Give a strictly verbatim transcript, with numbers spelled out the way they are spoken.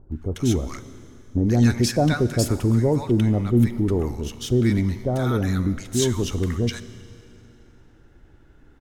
tutta sua. Negli anni settanta è stato coinvolto in un avventuroso, sperimentale e ambizioso progetto